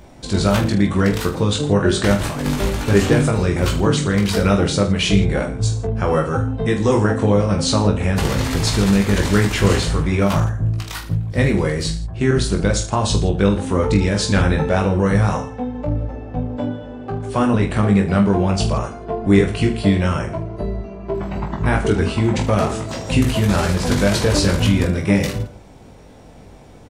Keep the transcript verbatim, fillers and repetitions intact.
It's designed to be great for close quarters gunfight, but it definitely has worse range than other submachine guns. However, its low recoil and solid handling can still make it a great choice for V R. Anyways, here's the best possible build for a D S nine in Battle Royale. Finally coming at number one spot, we have Q Q nine. After the huge buff, Q Q nine is the best S M G in the game.